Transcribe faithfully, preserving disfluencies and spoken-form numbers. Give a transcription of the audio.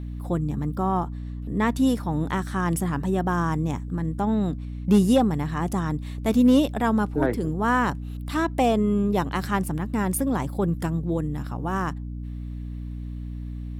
คนเนี่ยมันก็หน้าที่ของอาคารสถานพยาบาลเนี่ยมันต้องดีเยี่ยมนะคะอาจารย์แต่ทีนี้เรามาพูดถึงว่าถ้าเป็นอย่างอาคารสำนักงานซึ่งหลายคนกังวลนะคะว่า